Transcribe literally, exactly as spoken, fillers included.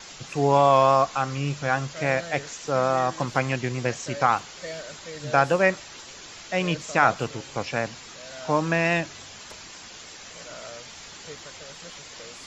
il tuo amico e anche ex uh, compagno di università, da dove è iniziato tutto? Cioè, come